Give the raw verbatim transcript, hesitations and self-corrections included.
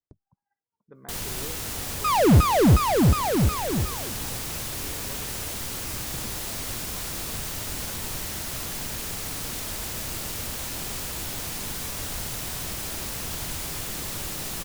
The match